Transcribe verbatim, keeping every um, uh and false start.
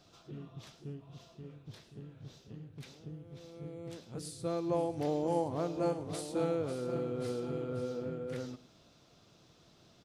السلام على الحسين